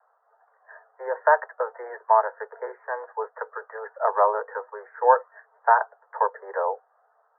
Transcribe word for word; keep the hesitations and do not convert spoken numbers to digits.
The effect of these modifications was to produce a relatively short, fat torpedo.